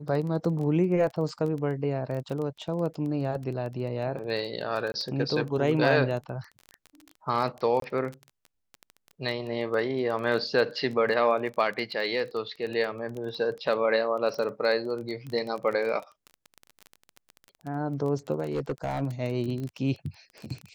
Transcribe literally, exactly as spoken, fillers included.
भाई मैं तो भूल ही गया था उसका भी बर्थडे आ रहा है। चलो अच्छा हुआ तुमने याद दिला दिया यार। अरे यार ऐसे नहीं कैसे तो बुरा भूल ही गए। मान जाता। हाँ तो फिर, नहीं नहीं भाई, हमें उससे अच्छी बढ़िया वाली पार्टी चाहिए, तो उसके लिए हमें भी उसे अच्छा बढ़िया वाला सरप्राइज और गिफ्ट देना पड़ेगा। हाँ दोस्तों का ये तो काम है ही कि